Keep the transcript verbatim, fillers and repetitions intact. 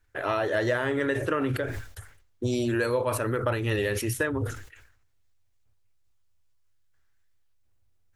a- allá en electrónica y luego pasarme para ingeniería en sistemas.